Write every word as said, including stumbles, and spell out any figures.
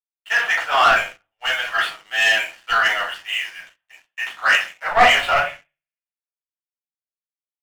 statistics on women versus men serving overseas is, is, is crazy. And right, you're sorry.